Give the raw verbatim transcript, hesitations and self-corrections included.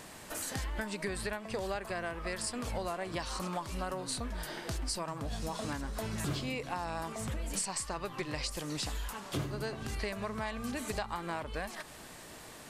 Məncə gözləyirəm ki, onlar qərar versin, onlara yaxın mahnılar olsun, sonra oxumaq mənə. Ki, sastavı birləşdirmişəm. Burada da Teymur müəllimdir, bir də Anardır.